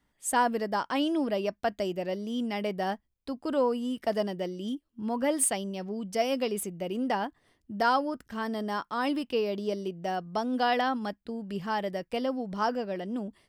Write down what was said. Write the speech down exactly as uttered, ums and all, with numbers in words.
ಸಾವಿರದ ಐನೂರ ಎಪ್ಪತ್ತೈದರಲ್ಲಿ ನಡೆದ ತುಕರೋಯಿ ಕದನದಲ್ಲಿ ಮೊಘಲ್ ಸೈನ್ಯವು ಜಯಗಳಿಸಿದ್ದರಿಂದ, ದಾವೂದ್ ಖಾನನ ಆಳ್ವಿಕೆಯಡಿಯಲ್ಲಿದ್ದ ಬಂಗಾಳ ಮತ್ತು ಬಿಹಾರದ ಕೆಲವು ಭಾಗಗಳನ್ನು